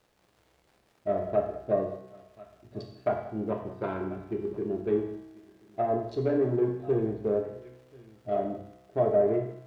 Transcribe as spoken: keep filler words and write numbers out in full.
uh, but it says it just fattens off the sand, gives it a bit more beef. Um, so then in Luke two is the um, crybaby.